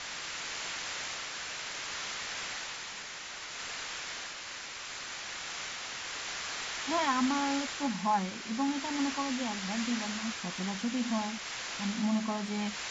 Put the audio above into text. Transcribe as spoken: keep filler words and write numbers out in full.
হ্যাঁ, আমার তো হয় এবং এটা মনে করো যে একবার দুইবার না সচরাচরই হয়। মানে মনে করো যে